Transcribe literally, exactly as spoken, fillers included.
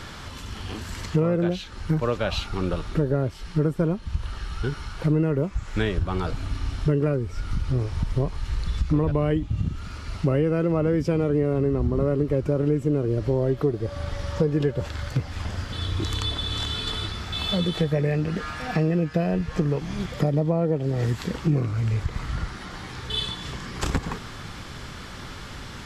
പ്രകാശ് മണ്ഡൽ. പ്രകാശ് എവിടെ സ്ഥലം? തമിഴ്നാടോ? ബംഗാൾ ബംഗ്ലാദേശ്. അപ്പോൾ നമ്മളെ ബായി ബായി ഏതായാലും വല വീശാൻ ഇറങ്ങിയതാണ്, നമ്മളേതായാലും കേറ്റാ റിലീസിന് ഇറങ്ങി. അപ്പോൾ വായിക്ക് കൊടുക്കുക സഞ്ചിലിട്ടോ. അതൊക്കെ കളയാണ്ടിട്ട് അങ്ങനെ ഇട്ടാത്തുള്ളൂ, തലഭാഗടനായിട്ട് മാലി.